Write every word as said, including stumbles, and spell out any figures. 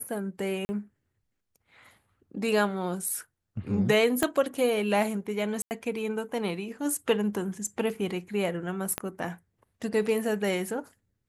bastante, digamos, Ujú. denso porque la gente ya no está queriendo tener hijos, pero entonces prefiere criar una mascota. ¿Tú qué piensas de eso?